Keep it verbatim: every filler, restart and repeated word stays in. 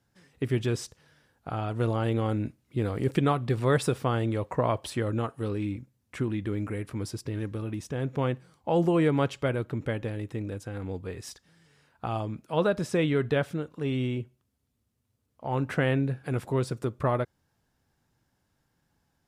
If you're just uh, relying on, you know, if you're not diversifying your crops, you're not really truly doing great from a sustainability standpoint, although you're much better compared to anything that's animal-based. Um, all that to say, you're definitely on trend. And of course, if the product